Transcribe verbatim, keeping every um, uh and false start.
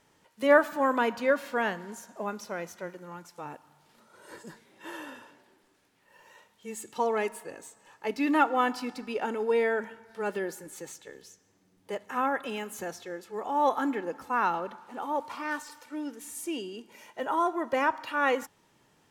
Therefore, my dear friends, oh, I'm sorry, I started in the wrong spot. He's, Paul writes this, I do not want you to be unaware, brothers and sisters, that our ancestors were all under the cloud and all passed through the sea and all were baptized